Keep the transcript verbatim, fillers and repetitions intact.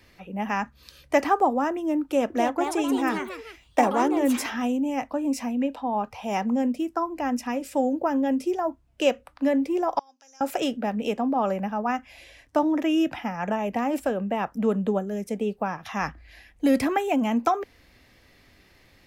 นะคะแต่ถ้าบอกว่ามีเงินเก็บแล้วก็จริงค่ะแต่ว่าเงินใช้เนี่ยก็ยังใช้ไม่พอแถมเงินที่ต้องการใช้สูงกว่าเงินที่เราเก็บเงินที่เราออมไปแล้วซะอีกแบบนี้เอ๋ต้องบอกเลยนะคะว่าต้องรีบหารายได้เสริมแบบด่วนๆเลยจะดีกว่าค่ะหรือถ้าไม่อย่างนั้นต้อง